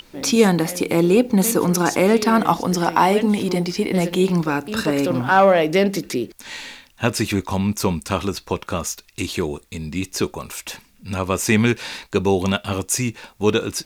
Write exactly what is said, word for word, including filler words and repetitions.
dass die Erlebnisse unserer Eltern auch unsere eigene Identität in der Gegenwart prägen. Herzlich willkommen zum Tachles-Podcast Echo in die Zukunft. Nawaz Semel, geborene Arzi, wurde als